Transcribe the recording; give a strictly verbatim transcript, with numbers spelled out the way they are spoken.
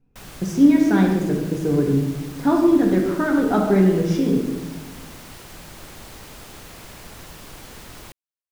The senior scientist at the facility tells me that they're currently upgrading the machine.